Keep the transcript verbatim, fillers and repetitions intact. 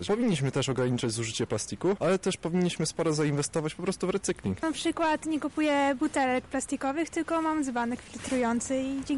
Powinniśmy też ograniczyć zużycie plastiku, ale też powinniśmy sporo zainwestować po prostu w recykling. Na przykład nie kupuję butelek plastikowych, tylko mam dzbanek filtrujący i dzięki